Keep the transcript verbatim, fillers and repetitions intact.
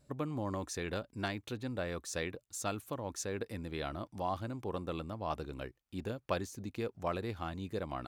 Carbon monoxide, nitrogen dioxide, sulphur oxide എന്നിവയാണ് വാഹനം പുറന്തള്ളുന്ന വാതകങ്ങൾ, ഇത് പരിസ്ഥിതിക്ക് വളരെ ഹാനികരമാണ്.